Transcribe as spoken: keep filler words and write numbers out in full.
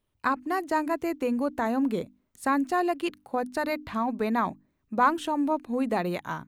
ᱟᱯᱱᱟᱨ ᱡᱟᱸᱜᱟᱛᱮ ᱛᱮᱸᱜᱳ ᱛᱟᱭᱚᱢ ᱜᱮ ᱥᱟᱧᱪᱟᱣ ᱞᱟᱹᱜᱤᱫ ᱠᱷᱚᱨᱪᱟ ᱨᱮ ᱴᱷᱟᱣ ᱵᱮᱱᱟᱣ ᱵᱟᱝ ᱥᱚᱢᱵᱷᱚᱵ ᱦᱩᱭ ᱫᱟᱲᱮᱭᱟᱜᱼᱟ ᱾